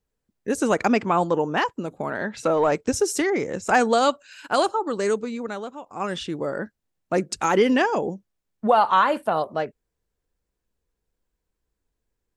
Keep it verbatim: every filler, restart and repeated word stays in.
this is like, I'm making my own little map in the corner. So like, this is serious. I love, I love how relatable you were, and I love how honest you were. Like, I didn't know. Well, I felt like